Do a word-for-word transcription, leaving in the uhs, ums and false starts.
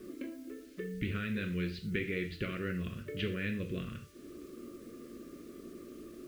Behind them was Big Abe's daughter-in-law, Joanne LeBlanc.